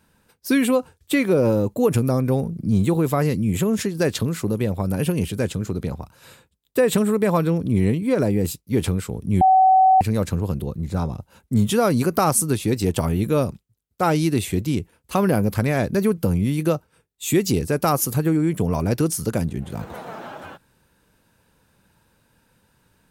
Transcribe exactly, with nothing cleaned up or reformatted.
所以说这个过程当中你就会发现女生是在成熟的变化，男生也是在成熟的变化。在成熟的变化中，女人越来越越成熟，女生要成熟很多，你知道吗？你知道一个大四的学姐找一个大一的学弟，他们两个谈恋爱，那就等于一个学姐在大四，她就有一种老来得子的感觉，你知道吗？